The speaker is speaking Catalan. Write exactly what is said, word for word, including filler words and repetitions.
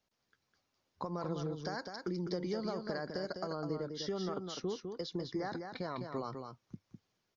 Com a resultat, l'interior del cràter en la direcció nord-sud és més llarg que ample.